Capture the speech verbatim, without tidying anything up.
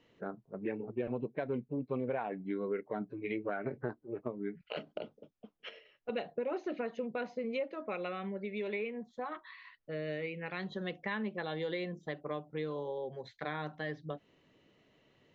Esatto, Abbiamo, abbiamo toccato il punto nevralgico per quanto mi riguarda. proprio. Vabbè, però se faccio un passo indietro, parlavamo di violenza, eh, in Arancia Meccanica la violenza è proprio mostrata e sbattuta